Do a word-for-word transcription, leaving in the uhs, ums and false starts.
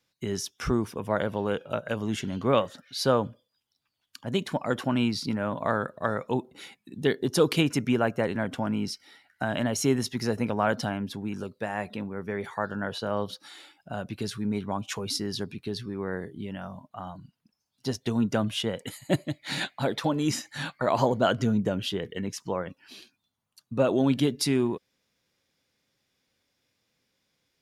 is proof of our evolu- uh, evolution and growth. So I think tw- our twenties, you know, are are oh, it's okay to be like that in our twenties. Uh, and I say this because I think a lot of times we look back and we're very hard on ourselves uh, because we made wrong choices or because we were, you know, um, just doing dumb shit. Our twenties are all about doing dumb shit and exploring. But when we get to